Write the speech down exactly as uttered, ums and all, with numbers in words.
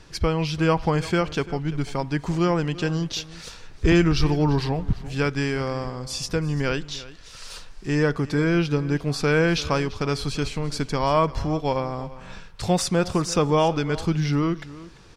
expérience J D R point F R qui a pour but de faire découvrir les mécaniques et le jeu de rôle aux gens via des euh, systèmes numériques. Et à côté, je donne des conseils, je travaille auprès d'associations, et cetera pour euh, transmettre le savoir des maîtres du jeu